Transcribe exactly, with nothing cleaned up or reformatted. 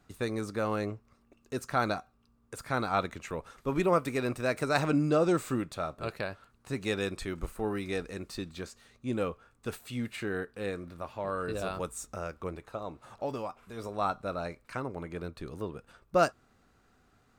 thing is going, it's kind of it's kind of out of control. But we don't have to get into that because I have another fruit topic okay. to get into before we get into just, you know, the future and the horrors yeah. of what's uh, going to come. Although uh, there's a lot that I kind of want to get into a little bit. But